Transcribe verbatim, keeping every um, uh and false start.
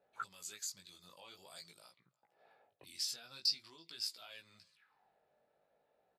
Komma sechs Millionen Euro eingeladen. Die Sanity Group ist ein